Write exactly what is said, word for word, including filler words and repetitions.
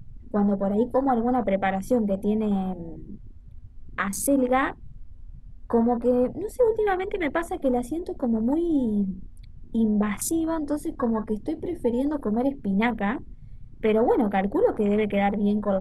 Cuando por ahí como alguna preparación que tiene mm, acelga, como que, no sé, últimamente me pasa que la siento como muy invasiva, entonces como que estoy prefiriendo comer espinaca, pero bueno, calculo que debe quedar bien con